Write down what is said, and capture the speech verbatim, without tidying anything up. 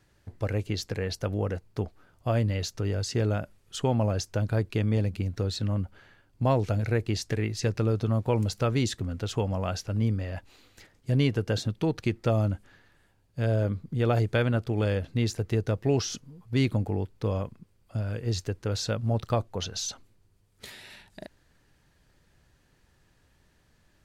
rekistereistä vuodettu aineisto ja siellä suomalaistaan kaikkein mielenkiintoisin on Maltan rekisteri. Sieltä löytyy noin kolmesataaviisikymmentä suomalaista nimeä ja niitä tässä nyt tutkitaan ja lähipäivänä tulee niistä tietoa plus viikon kuluttua esitettävässä M O T kakkosessa.